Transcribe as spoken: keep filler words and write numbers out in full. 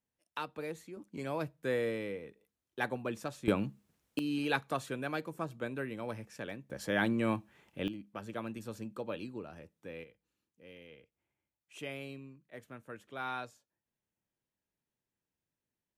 aprecio, you know, este, la conversación y la actuación de Michael Fassbender, you know, es excelente. Ese año él básicamente hizo cinco películas, este, eh, Shame, X-Men First Class,